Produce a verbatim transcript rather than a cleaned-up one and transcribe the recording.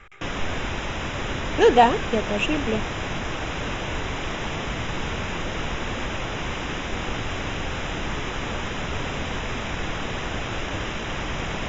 Ну да, я тоже люблю.